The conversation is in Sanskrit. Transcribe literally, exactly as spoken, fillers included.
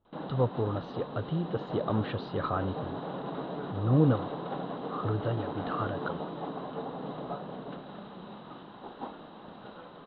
तत्त्वपूर्णस्य अतीतस्य अंशस्य हानिः नूनं हृदयविदारकम्।